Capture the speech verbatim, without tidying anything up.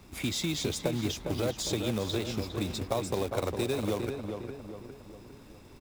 edificis estan disposats seguint els eixos principals de la carretera i el